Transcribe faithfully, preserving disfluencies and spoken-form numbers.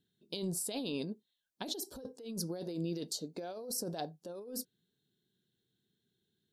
insane. I just put things where they needed to go so that those